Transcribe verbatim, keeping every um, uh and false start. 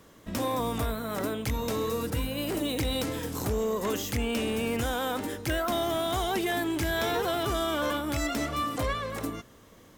با من بودی خوشبینم به آینده.